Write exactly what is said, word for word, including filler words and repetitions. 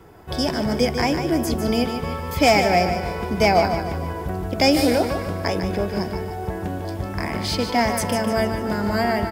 কি আমাদের আইবুড়ো জীবনের ফেয়ারওয়েল দেওয়া, এটাই হলো আইবুড়ো ভাত। আর সেটা আজকে আমার মামার আর